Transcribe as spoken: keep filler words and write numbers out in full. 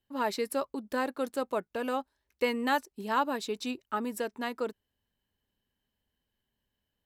भाशेचो उद्धार करचो पडटलो तेन्नाच ह्या भाशेची आमी जतनाय कर